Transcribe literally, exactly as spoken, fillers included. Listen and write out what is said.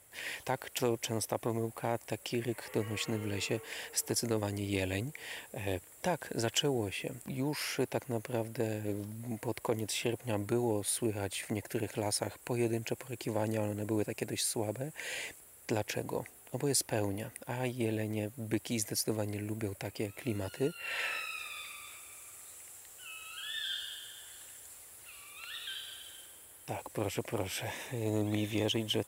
Tak, to częsta pomyłka, taki ryk donośny w lesie, zdecydowanie jeleń. E, tak, zaczęło się. Już tak naprawdę pod koniec sierpnia było słychać w niektórych lasach pojedyncze porykiwania, ale one były takie dość słabe. Dlaczego? No bo jest pełnia, a jelenie, byki zdecydowanie lubią takie klimaty. Tak, proszę, proszę mi wierzyć, że